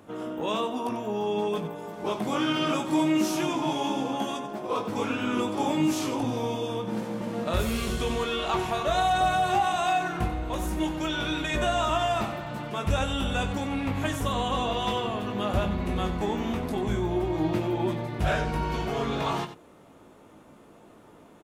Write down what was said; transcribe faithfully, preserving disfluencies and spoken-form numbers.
وورود وكلكم شهود وكلكم شهود. أنتم الأحرار حصن كل دار، مذلكم حصار مهمكم قيود. أنتم الأحرار